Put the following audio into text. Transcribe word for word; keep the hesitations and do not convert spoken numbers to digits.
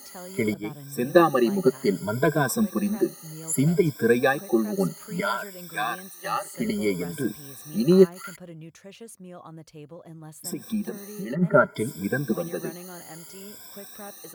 கிளியே, செந்தாமரை முகத்தில் மந்தகாசம் புரிந்து சிந்தை திரையாய் கொள்வோன் யார் யார் யார் கிளியே என்று இனிய கீதம் இளங்காற்றில் மிதந்து வந்தது.